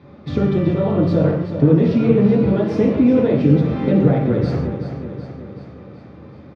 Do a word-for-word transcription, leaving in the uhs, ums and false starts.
Research and Development Center to initiate and implement safety innovations in drag racing.